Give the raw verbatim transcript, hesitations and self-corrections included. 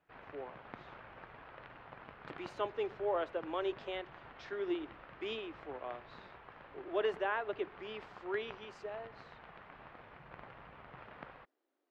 for us. To be something for us that money can't truly be for us. What is that? Look at be free, he says.